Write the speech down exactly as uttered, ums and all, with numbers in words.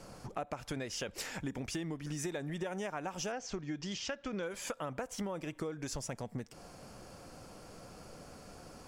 appartenait. Les pompiers mobilisés la nuit dernière à Larjas, au lieu dit Châteauneuf, un bâtiment agricole de cent cinquante mètres carrés.